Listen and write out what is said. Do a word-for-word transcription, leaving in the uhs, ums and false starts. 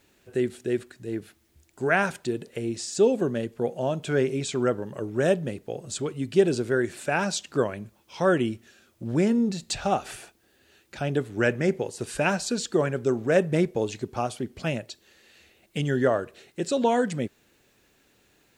They've they've they've grafted a silver maple onto a Acer rubrum, a red maple. And so what you get is a very fast-growing, hardy, wind-tough kind of red maple. It's the fastest growing of the red maples you could possibly plant in your yard. It's a large maple.